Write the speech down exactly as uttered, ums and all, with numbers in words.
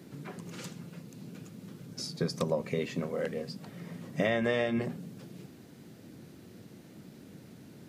It's just the location of where it is. And then